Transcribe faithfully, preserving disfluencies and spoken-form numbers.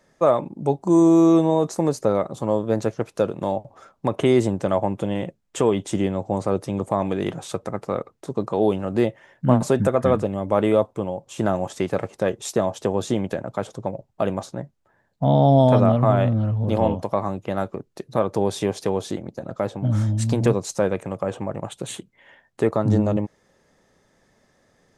ただ僕の勤めてたそのベンチャーキャピタルの、まあ、経営陣というのは本当に超一流のコンサルティングファームでいらっしゃった方とかが多いので、まあ、うん、そういった方うん。々にはバリューアップの指南をしていただきたい、視点をしてほしいみたいな会社とかもありますね。ああ、ただ、なるほど、はい。なるほ日本とど。か関係なくって、ただ投資をしてほしいみたいな会社うも、資金調ん、達したいだけの会社もありましたし、という感じになりうん。ます。